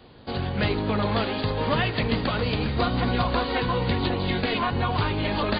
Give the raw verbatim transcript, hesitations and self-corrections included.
Made fun of money, surprisingly funny. Welcome your host, they will picture you, they have no idea.